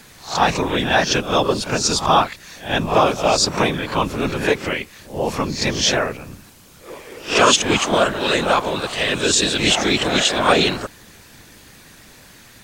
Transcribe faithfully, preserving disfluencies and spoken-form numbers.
I thought we matched at Melbourne's Princes Park, and both are supremely confident of victory. Or from Tim Sheridan. Just which one will end up on the canvas is a mystery to which the main